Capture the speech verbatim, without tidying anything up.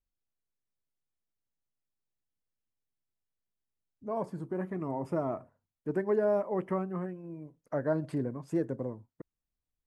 No, si supieras que no, o sea, yo tengo ya ocho años en, acá en Chile, ¿no? Siete, perdón.